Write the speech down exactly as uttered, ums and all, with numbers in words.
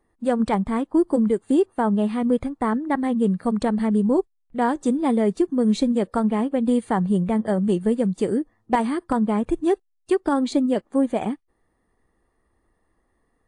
Dòng trạng thái cuối cùng được viết vào ngày hai mươi tháng tám năm hai nghìn không trăm hai mươi mốt. Đó chính là lời chúc mừng sinh nhật con gái Wendy Phạm hiện đang ở Mỹ với dòng chữ bài hát con gái thích nhất. Chúc con sinh nhật vui vẻ.